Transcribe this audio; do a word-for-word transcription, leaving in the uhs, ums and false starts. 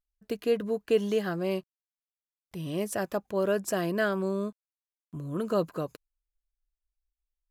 Ticket book केल्ली हावें, तेंच आतां परत जायना मूं म्हूण घपघप.